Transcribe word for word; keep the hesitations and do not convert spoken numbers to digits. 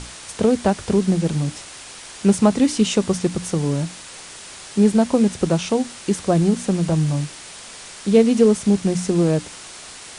Строй так трудно вернуть. Насмотрюсь еще после поцелуя. Незнакомец подошел и склонился надо мной. Я видела смутный силуэт.